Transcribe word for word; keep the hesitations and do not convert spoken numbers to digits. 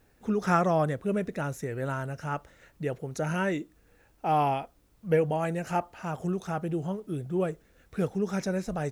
คุณลูกค้ารอเนี่ยเพื่อไม่เป็นการเสียเวลานะครับเดี๋ยวผมจะให้เบลบอยเนี่ยครับพาคุณลูกค้าไปดูห้องอื่นด้วยเผื่อคุณลูกค้าจะได้สบาย